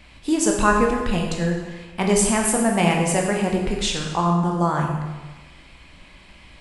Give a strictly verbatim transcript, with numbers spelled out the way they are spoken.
He is a popular painter and as handsome a man as ever had a picture on the line.